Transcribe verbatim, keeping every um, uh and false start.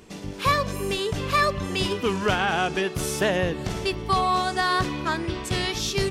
Help me, help me, the rabbit said, before the hunter shoots.